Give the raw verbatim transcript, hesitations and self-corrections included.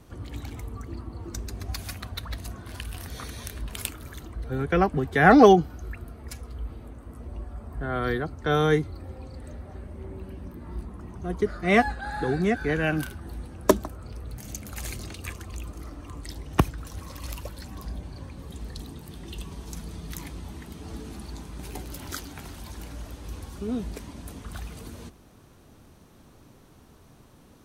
Ừ, cá lóc bự chán luôn. Trời đất ơi, nó chích ép đủ nhét ghẻ răng. Ừ.